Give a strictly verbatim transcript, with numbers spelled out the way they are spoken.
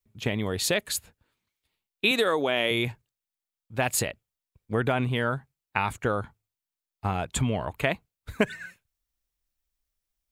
January sixth. Either way, that's it. We're done here after uh, tomorrow, okay?